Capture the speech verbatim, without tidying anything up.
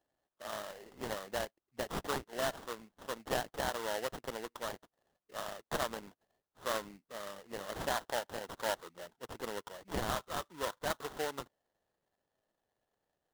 uh, you know, that, that straight left from, from Jack Catterall, what's it going to look like uh, coming from, uh, you know, a southpaw Terrence Crawford, man? What's it going to look like? Yeah, uh, look, that performance